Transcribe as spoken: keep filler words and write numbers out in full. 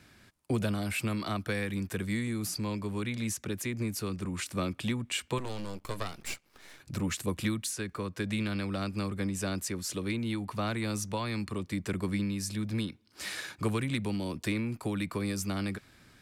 V današnjem A P R intervjuju smo govorili s predsednico društva Ključ Polono Kovač. Društvo Ključ se kot edina nevladna organizacija v Sloveniji ukvarja z bojem proti trgovini z ljudmi. Govorili bomo o tem, koliko je znanega